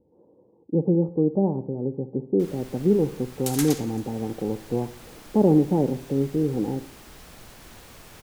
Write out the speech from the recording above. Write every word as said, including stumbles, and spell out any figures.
Ja se johtui pääasiallisesti siitä, että vilustuttua muutaman päivän kuluttua paroni sairastui siihen aikaan.